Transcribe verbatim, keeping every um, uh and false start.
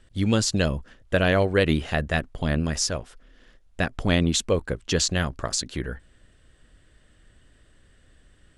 You must know that I already had that plan myself. That plan you spoke of just now, prosecutor.